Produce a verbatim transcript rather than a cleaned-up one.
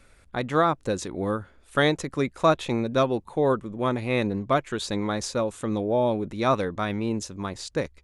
I dropped, as it were, frantically clutching the double cord with one hand and buttressing myself from the wall with the other by means of my stick.